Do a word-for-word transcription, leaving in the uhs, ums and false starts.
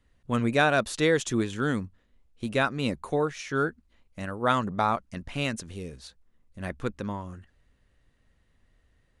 When we got upstairs to his room, he got me a coarse shirt and a roundabout and pants of his, and I put them on.